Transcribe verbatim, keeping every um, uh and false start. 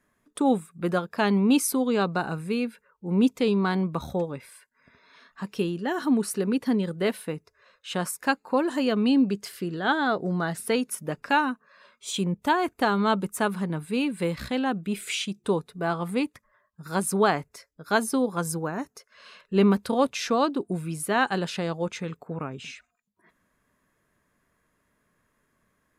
טוב בדרכן מסוריה באביב ומתימן בחורף. הקהילה המוסלמית הנרדפת, שעסקה כל הימים בתפילה ומעשי צדקה, שינתה את טעמה בצו הנביא והחלה בפשיטות, בערבית רזואת, רזו רזואת, למטרות שוד וביזה על השיירות של קורייש.